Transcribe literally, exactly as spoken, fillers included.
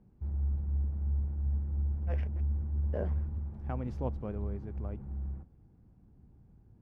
Yeah. How many slots, by the way? Is it like